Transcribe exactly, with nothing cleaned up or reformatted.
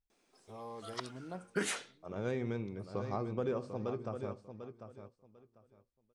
اه، جاي منك. انا جاي مني الصراحه، عايز بالي اصلا بالي بتاع سنه.